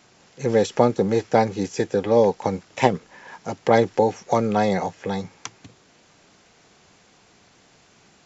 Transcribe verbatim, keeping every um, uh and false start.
in response to Miz Tan he said the law of contempt applies both online and offline